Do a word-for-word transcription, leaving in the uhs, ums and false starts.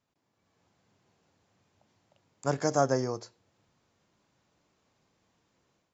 наркота дает